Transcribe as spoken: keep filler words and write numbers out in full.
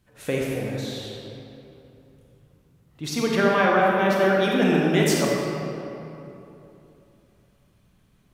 Faithfulness. Do you see what Jeremiah recognized there? Even in the midst of